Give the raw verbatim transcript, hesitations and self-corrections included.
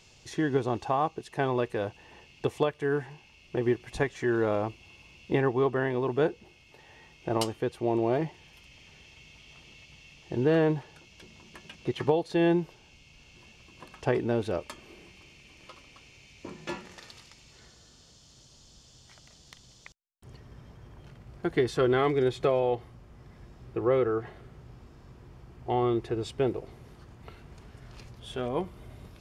here goes on top. It's kind of like a deflector, maybe to protect your uh, inner wheel bearing a little bit. That only fits one way. And then get your bolts in, tighten those up. Okay, so now I'm going to install the rotor onto the spindle. So